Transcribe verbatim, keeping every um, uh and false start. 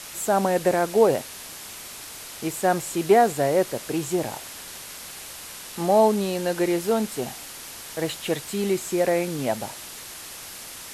самое дорогое, и сам себя за это презирал. Молнии на горизонте расчертили серое небо.